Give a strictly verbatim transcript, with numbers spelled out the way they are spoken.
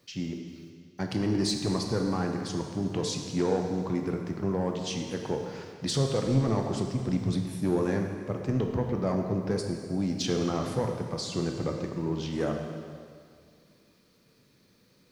anche i membri del sito Mastermind, che sono appunto C T O, comunque leader tecnologici, ecco, di solito arrivano a questo tipo di posizione partendo proprio da un contesto in cui c'è una forte passione per la tecnologia.